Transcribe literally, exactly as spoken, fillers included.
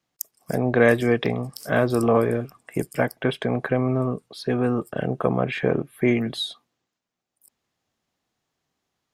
When graduating as a lawyer, he practiced in criminal, civil and commercial fields.